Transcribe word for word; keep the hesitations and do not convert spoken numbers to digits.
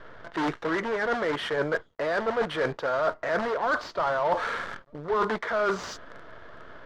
the three D animation and the magenta and the art style were because